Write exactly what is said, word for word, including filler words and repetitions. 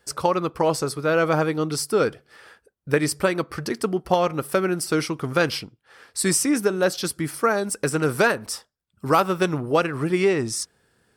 is caught in the process without ever having understood that he's playing a predictable part in a feminine social convention. So he sees the let's just be friends as an event rather than what it really is.